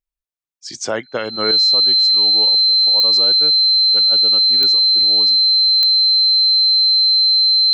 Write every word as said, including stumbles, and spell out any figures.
Sie zeigte ein neues Sonics-Logo auf der Vorderseite und ein alternatives auf den Hosen.